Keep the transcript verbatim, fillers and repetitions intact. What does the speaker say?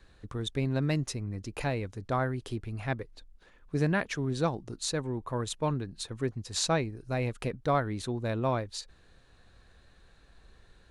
The paper has been lamenting the decay of the diary-keeping habit, with a natural result that several correspondents have written to say that they have kept diaries all their lives.